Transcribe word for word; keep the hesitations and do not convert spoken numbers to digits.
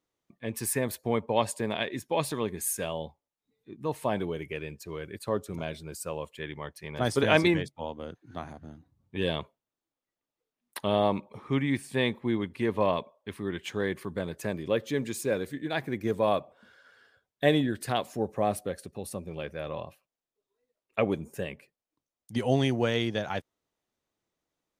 and to Sam's point, Boston, is Boston really going to sell? They'll find a way to get into it. It's hard to imagine they sell off J D Martinez. Nice but I mean, baseball, but not happening. Yeah. Um, who do you think we would give up if we were to trade for Benintendi? Like Jim just said, if you're not going to give up any of your top four prospects to pull something like that off, I wouldn't think. The only way that I